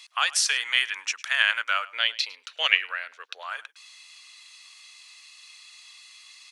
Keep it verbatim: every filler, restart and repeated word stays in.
I'd say made in Japan about nineteen twenty, Rand replied.